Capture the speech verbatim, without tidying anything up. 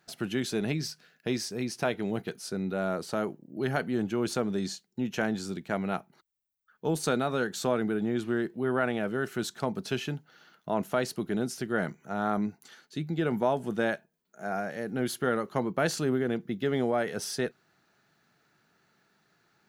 producer, and he's he's he's taking wickets, and uh, so we hope you enjoy some of these new changes that are coming up. Also, another exciting bit of news, we're, we're running our very first competition on Facebook and Instagram. Um, so you can get involved with that uh, at new sparrow dot com. But basically, we're going to be giving away a set